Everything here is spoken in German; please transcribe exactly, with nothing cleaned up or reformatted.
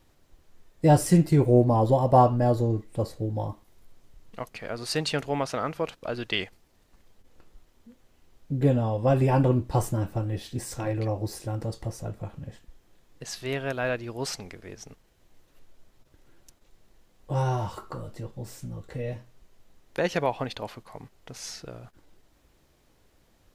Ja, Sinti Roma, so, aber mehr so das Roma. Okay, also Sinti und Roma ist eine Antwort, also D. Genau, weil die anderen passen einfach nicht. Israel oder Russland, das passt einfach nicht. Es wäre leider die Russen gewesen. Ach Gott, die Russen, okay. Wäre ich aber auch nicht drauf gekommen. Das, äh,